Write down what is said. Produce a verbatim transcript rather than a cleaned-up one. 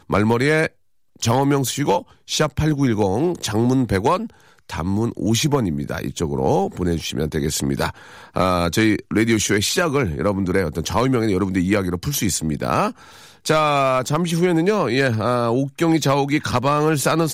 말머리에 정어명 쓰시고 샵 팔구일공 장문 백 원 단문 오십 원입니다. 이쪽으로 보내주시면 되겠습니다. 아, 저희 라디오쇼의 시작을 여러분들의 어떤 좌우명의 여러분들의 이야기로 풀 수 있습니다. 자, 잠시 후에는요, 예, 아, 옥경이 자옥이 가방을 싸는